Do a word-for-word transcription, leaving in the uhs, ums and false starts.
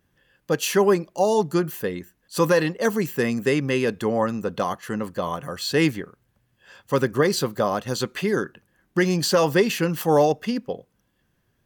but showing all good faith, so that in everything they may adorn the doctrine of God our Savior. For the grace of God has appeared, bringing salvation for all people,